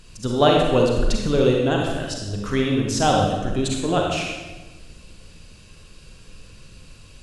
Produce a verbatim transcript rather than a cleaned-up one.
The delight was particularly manifest in the cream and salad it produced for lunch.